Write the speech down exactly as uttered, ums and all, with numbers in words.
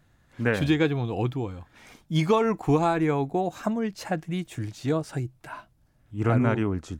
네. 주제가 좀 어두워요. 이걸 구하려고 화물차들이 줄지어 서 있다. 이런 날이 올지